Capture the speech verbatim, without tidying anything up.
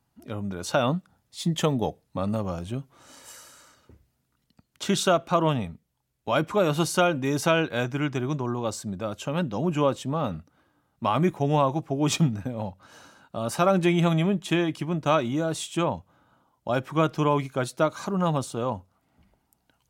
여러분들의 사연, 신청곡 만나봐야죠. 칠사팔오 님, 와이프가 여섯 살, 네 살 애들을 데리고 놀러 갔습니다. 처음엔 너무 좋았지만 마음이 공허하고 보고 싶네요. 아, 사랑쟁이 형님은 제 기분 다 이해하시죠? 와이프가 돌아오기까지 딱 하루 남았어요.